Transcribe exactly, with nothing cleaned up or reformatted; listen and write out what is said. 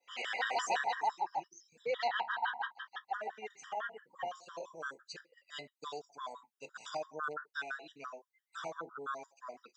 It's hard to cross over to, and go from the cover, uh, you know, cover girl from the